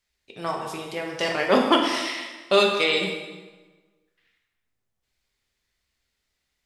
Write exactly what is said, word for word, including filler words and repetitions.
No, definitivamente Herrero. Ok.